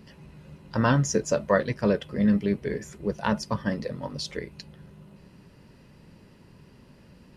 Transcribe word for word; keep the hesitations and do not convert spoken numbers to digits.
A man sits at brightly colored green and blue booth with ads behind him on the street.